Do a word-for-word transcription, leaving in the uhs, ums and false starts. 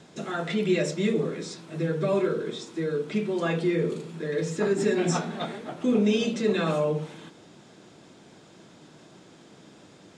Our P B S viewers, they're voters, they're people like you, they're citizens who need to know